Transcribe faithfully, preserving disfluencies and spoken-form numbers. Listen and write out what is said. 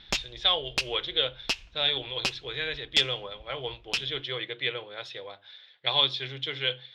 你像我我这个相当于我们我我现在在写毕业论文，反正我们博士就只有一个毕业论文要写完，然后其实就是